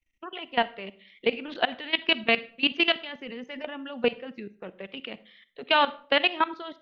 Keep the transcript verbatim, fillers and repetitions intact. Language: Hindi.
ज़रूर लेके आते हैं। लेकिन उस अल्टरनेट के बैक पीछे का क्या सीन है, जैसे अगर हम लोग व्हीकल्स यूज़ करते हैं, ठीक है? तो क्या होता है ना कि हम सोचते